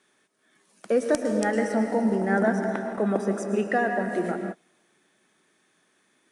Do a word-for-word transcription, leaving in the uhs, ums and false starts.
Estas señales son combinadas como se explica a continuación.